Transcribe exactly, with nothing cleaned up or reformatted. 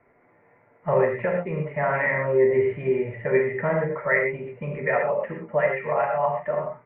I was just in town earlier this year, so it is kind of crazy to think about what took place right after.